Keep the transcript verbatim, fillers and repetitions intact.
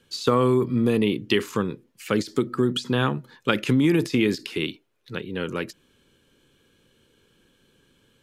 so many different Facebook groups now. Like community is key. Like, you know, like